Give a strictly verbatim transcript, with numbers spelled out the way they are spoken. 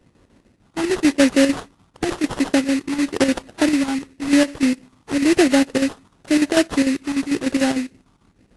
How much equal to five sixty-seven, ninety-eight, thirty-one, zero three, or later that is thirty-three, nineteen eighty-one.